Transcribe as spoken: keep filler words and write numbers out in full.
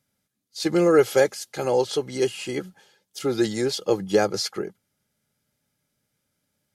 Similar effects can also be achieved through the use of JavaScript.